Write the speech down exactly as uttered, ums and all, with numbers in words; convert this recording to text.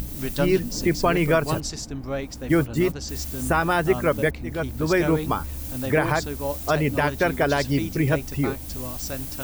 टिप्पणी गर्छन्। यो जित सामाजिक र व्यक्तिगत दुवै रूपमा ग्राहक अनि डाक्टरका लागि बृहत थियो।